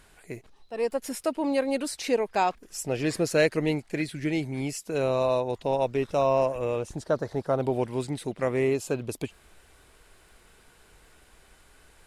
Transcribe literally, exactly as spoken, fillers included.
Tady je ta cesta poměrně dost široká. Snažili jsme se, kromě některých zúžených míst, o to, aby ta lesnická technika nebo odvozní soupravy se bezpečně